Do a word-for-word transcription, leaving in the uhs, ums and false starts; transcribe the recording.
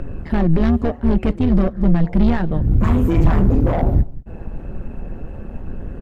Al blanco al que tildó de malcriado.